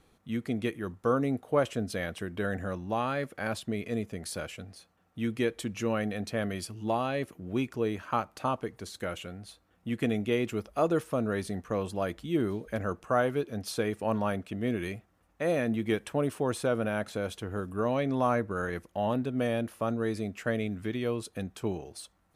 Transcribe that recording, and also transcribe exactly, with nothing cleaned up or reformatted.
You can get your burning questions answered during her live Ask Me Anything sessions. You get to join in Tammy's live weekly hot topic discussions. You can engage with other fundraising pros like you in her private and safe online community. And you get twenty-four seven access to her growing library of on-demand fundraising training videos and tools.